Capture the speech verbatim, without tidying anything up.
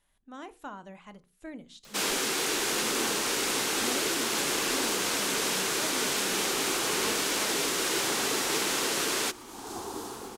My father had it furnished.